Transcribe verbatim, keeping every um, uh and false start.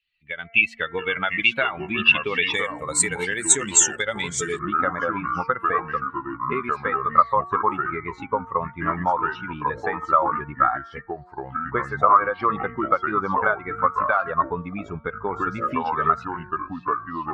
garantisca governabilità, un vincitore certo la sera delle elezioni, il superamento del bicameralismo perfetto e il rispetto tra forze politiche che si confrontino in modo civile senza odio di parte. Queste sono le ragioni per cui il Partito Democratico e Forza Italia hanno condiviso un percorso difficile ma